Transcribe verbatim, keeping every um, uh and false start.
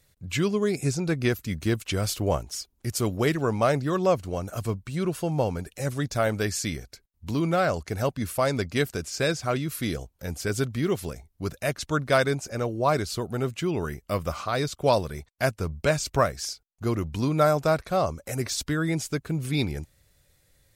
Jewelry isn't a gift you give just once. It's a way to remind your loved one of a beautiful moment every time they see it. Blue Nile can help you find the gift that says how you feel and says it beautifully, with expert guidance and a wide assortment of jewelry of the highest quality at the best price. Go to Blue Nile dot com and experience the convenience.